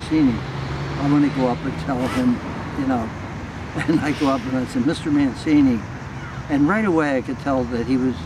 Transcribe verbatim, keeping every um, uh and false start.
seen him. I'm going to go up and tell him, you know. And I go up and I said, Mister Mancini. And right away I could tell that he was